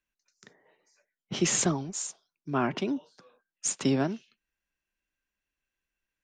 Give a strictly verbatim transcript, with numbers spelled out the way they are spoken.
His sons, Martin, Steven.